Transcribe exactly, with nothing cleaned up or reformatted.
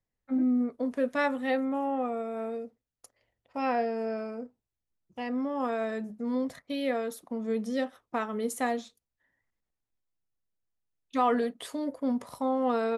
Mmh, on peut pas vraiment, heu, tu vois, heu, vraiment, heu, montrer, heu, ce qu'on veut dire par message. Genre le ton qu'on prend, heu,